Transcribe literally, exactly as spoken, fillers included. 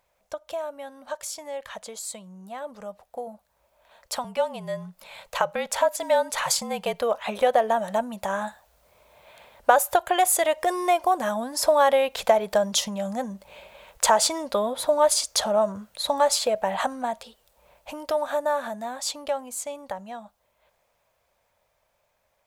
어떻게 하면 확신을 가질 수 있냐 물어보고 정경이는 답을 찾으면 자신에게도 알려달라 말합니다. 마스터 클래스를 끝내고 나온 송아를 기다리던 준영은 자신도 송아씨처럼 송아씨의 말 한마디, 행동 하나하나 신경이 쓰인다며